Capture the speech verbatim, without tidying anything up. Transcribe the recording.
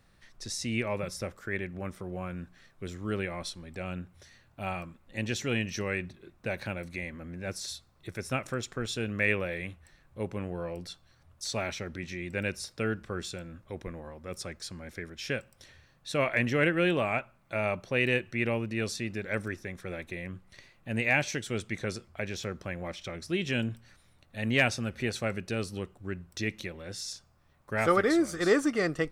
to see all that stuff created one for one was really awesomely done. Um, and just really enjoyed that kind of game. I mean, that's, if it's not first person melee open world slash R P G, then it's third person open world. That's like some of my favorite shit. So I enjoyed it really a lot. Uh, played it, beat all the D L C, did everything for that game. And the asterisk was because I just started playing Watch Dogs Legion. And yes, on the P S five, it does look ridiculous. Graphics so it is. Wise. It is again take